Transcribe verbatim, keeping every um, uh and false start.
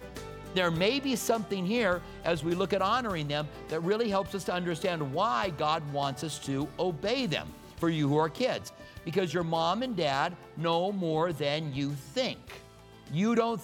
There may be something here as we look at honoring them that really helps us to understand why God wants us to obey them, for you who are kids. Because your mom and dad know more than you think. You don't